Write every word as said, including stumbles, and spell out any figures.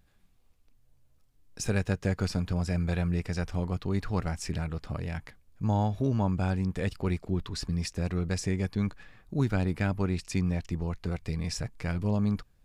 Szeretettel köszöntöm az Emberemlékezet hallgatóit, Horváth Szilárdot hallják. Ma Hóman Bálint egykori kultuszminiszterről beszélgetünk, Újvári Gábor és Czínner Tibor történészekkel, valamint